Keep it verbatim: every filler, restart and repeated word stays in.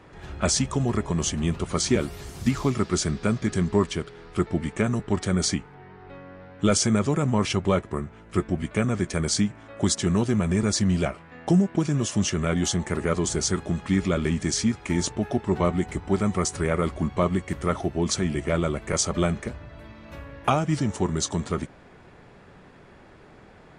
así como reconocimiento facial, dijo el representante Tim Burchett, republicano por Tennessee. La senadora Marsha Blackburn, republicana de Tennessee, cuestionó de manera similar: ¿cómo pueden los funcionarios encargados de hacer cumplir la ley decir que es poco probable que puedan rastrear al culpable que trajo bolsa ilegal a la Casa Blanca? Ha habido informes contradictorios